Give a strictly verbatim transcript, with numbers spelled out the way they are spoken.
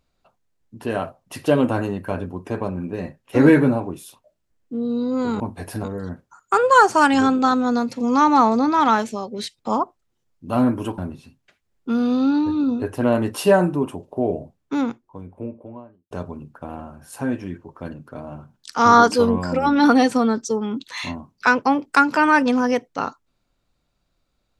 이제 아- 직장을 다니니까 아직 못 해봤는데 응. 계획은 하고 있어. 음, 무조건 베트남을 한 달 살이 무조건 한다면은 동남아 어느 나라에서 하고 싶어? 나는 무조건이지. 베- 음, 베트남이 치안도 좋고 응. 거기 공, 공안이 있다 보니까 사회주의 국가니까 아, 좀 그런 한국처럼 면에서는 좀 어, 깐, 깐- 깐깐하긴 하겠다.